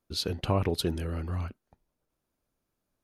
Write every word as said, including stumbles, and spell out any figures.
and titles in their own right.